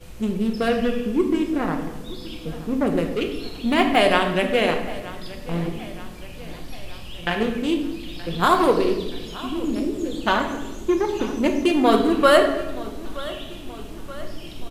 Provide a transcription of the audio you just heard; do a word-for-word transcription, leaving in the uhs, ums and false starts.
T V پر جو چیز دیکھ رہا ہے اس کی وجہ سے میں حیران رہ گیا. یعنی کہ کیا ہو گئی نہیں دیکھا کہ وہ فٹنس کے موضوع پر